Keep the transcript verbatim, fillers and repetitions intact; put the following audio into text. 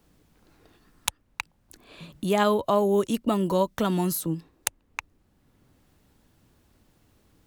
Yau awo ikpangok lamonsu.